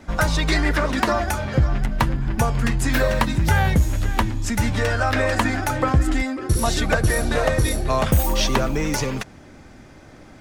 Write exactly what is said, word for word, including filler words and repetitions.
And she give me from the top. My pretty lady. See the girl amazing. Brown skin, my sugar cane lady. Oh, she amazing.